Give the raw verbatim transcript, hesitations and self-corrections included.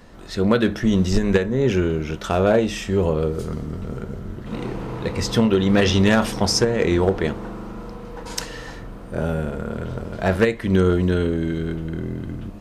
Moi, depuis une dizaine d'années, je, je travaille sur euh, les, la question de l'imaginaire français et européen. Euh, avec une, une,